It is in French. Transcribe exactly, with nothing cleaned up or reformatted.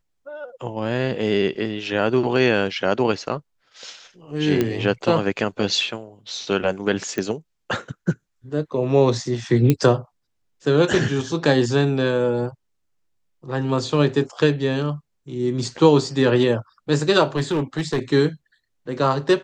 Ouais, et, et j'ai adoré, euh, j'ai adoré ça. J'ai, Oui, j'attends ça. avec impatience la nouvelle saison. D'accord, moi aussi, Finita. C'est vrai que Jujutsu Kaisen, euh, l'animation était très bien et l'histoire aussi derrière. Mais ce que j'apprécie le plus, c'est que les caractères